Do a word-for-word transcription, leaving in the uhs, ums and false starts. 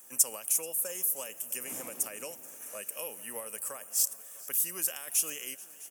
intellectual faith, like giving him a title, like, oh, you are the Christ. But he was actually able